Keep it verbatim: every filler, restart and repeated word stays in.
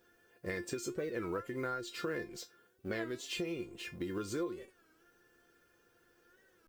Anticipate and recognize trends. Manage change. Be resilient.